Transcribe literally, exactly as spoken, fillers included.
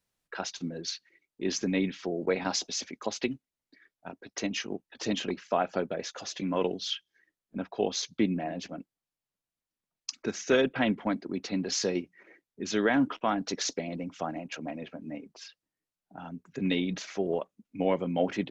customers is the need for warehouse-specific costing, uh, potential, potentially FIFO-based costing models, and of course, bin management. The third pain point that we tend to see is around clients expanding financial management needs. Um, the need for more of a multi,